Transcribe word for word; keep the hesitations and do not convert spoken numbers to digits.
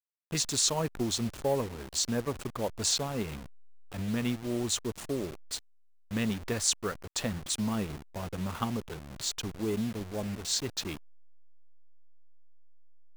His disciples and followers never forgot the saying, and many wars were fought, many desperate attempts made by the Mohammedans to win the Wonder City.